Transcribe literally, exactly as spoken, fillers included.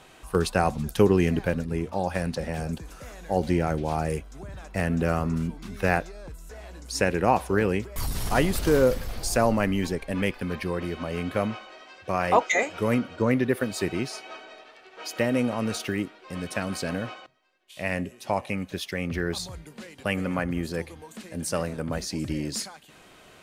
first album, totally independently, all hand to hand, all D I Y, and um, that set it off, really. I used to sell my music and make the majority of my income by okay. going going to different cities, standing on the street in the town center, and talking to strangers, playing them my music, and selling them my C Ds.